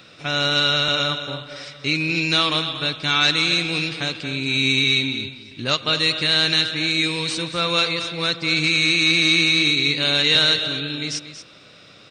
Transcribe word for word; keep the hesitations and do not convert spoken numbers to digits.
إن ربك عليم حكيم لقد كان في يوسف وإخوته آيات للسائلين